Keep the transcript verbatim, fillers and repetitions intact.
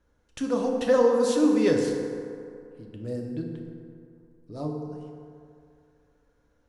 "To the Hotel Vesuvius," he demanded loudly.